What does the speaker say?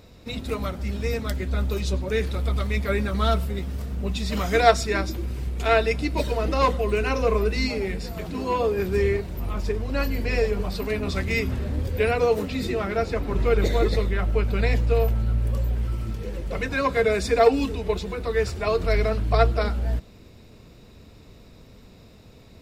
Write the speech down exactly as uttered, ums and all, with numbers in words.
Ministro Martín Lema, que tanto hizo por esto, está también Carolina Murphy, muchísimas gracias. Al equipo comandado por Leonardo Rodríguez, que estuvo desde hace un año y medio más o menos aquí. Leonardo, muchísimas gracias por todo el esfuerzo que has puesto en esto. También tenemos que agradecer a U T U, por supuesto, que es la otra gran pata